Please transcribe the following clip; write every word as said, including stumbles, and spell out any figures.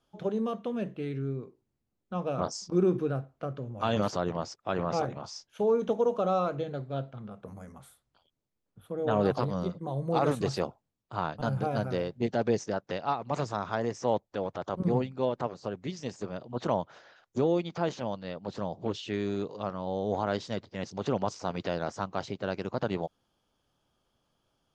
取りまとめているなんかます。グループだったと思いあります、ます。あります、あります、あはい。ります。そういうところから連絡があったんだと思います。それなのでをなんかい多分、今思いあ出しました。るんですよ。はい。はいなんで、なんはいはい。で、データベースであって、あ、マサさん入れそうって思ったら、多分病院うん。側は多分それビジネスでも、もちろん、病院に対してもね、もちろん報酬、あの、お払いしないといけないです。もちろんマサさんみたいな参加していただける方にも